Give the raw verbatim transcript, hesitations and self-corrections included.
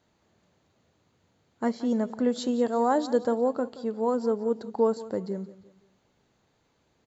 афина включи ералаш до того как его зовут господи